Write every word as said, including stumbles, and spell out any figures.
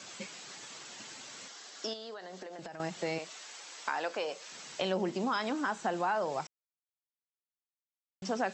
Y bueno, implementaron este algo que en los últimos años ha salvado muchas